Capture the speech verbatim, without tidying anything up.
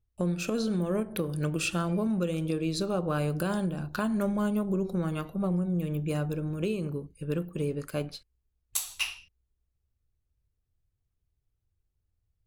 Omushozi Moroto nigushangwa omu burengyereizoba bwa Uganda kandi n'omwanya ogurikumanywa kubamu ebinyonyi bya buri muringo ebirikureebeka gye.